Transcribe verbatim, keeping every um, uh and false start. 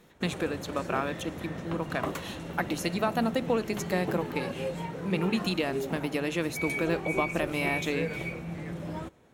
než byly třeba právě před tím půl rokem. A když se díváte na ty politické kroky, minulý týden jsme viděli, že vystoupili oba premiéři